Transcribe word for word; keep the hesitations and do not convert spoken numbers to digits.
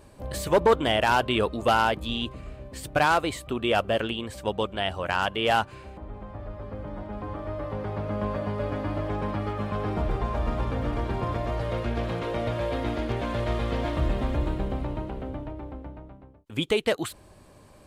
Svobodné rádio uvádí zprávy studia Berlín Svobodného rádia. Vítejte u